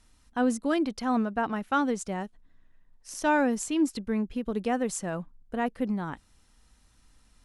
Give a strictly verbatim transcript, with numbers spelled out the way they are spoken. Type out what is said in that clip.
I was going to tell him about my father's death. Sorrow seems to bring people together so, but I could not.